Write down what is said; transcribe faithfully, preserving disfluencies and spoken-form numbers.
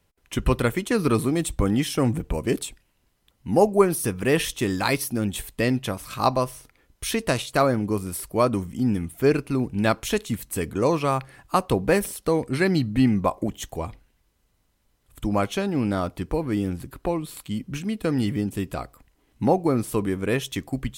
Czy potraficie zrozumieć poniższą wypowiedź? Mogłem se wreszcie lajsnąć w ten czas habas, przytaśtałem go ze składu w innym fyrtlu naprzeciw ceglarza, a to bez to, że mi bimba ućkła. W tłumaczeniu na typowy język polski brzmi to mniej więcej tak. Mogłem sobie wreszcie kupić